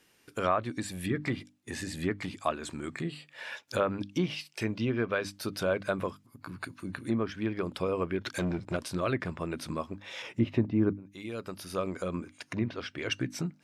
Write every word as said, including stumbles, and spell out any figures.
Radio ist wirklich, es ist wirklich alles möglich. Ähm, ich tendiere, weil es zurzeit einfach immer schwieriger und teurer wird, eine nationale Kampagne zu machen. Ich tendiere dann eher dann zu sagen, ähm, nehmt aus Speerspitzen.